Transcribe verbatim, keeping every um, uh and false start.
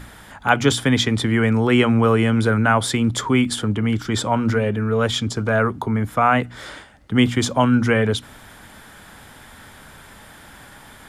I've just finished interviewing Liam Williams and I've now seen tweets from Demetrius Andrade in relation to their upcoming fight. Demetrius Andrade has